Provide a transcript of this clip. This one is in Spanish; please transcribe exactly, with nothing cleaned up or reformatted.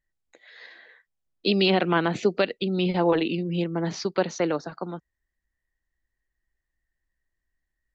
Y mis hermanas súper, y mis abueli- y mis hermanas súper celosas, como